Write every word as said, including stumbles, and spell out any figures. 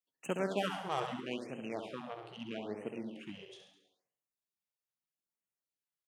Trydydd Harry wneud hynny allan o'r gi newydd yr un pryd.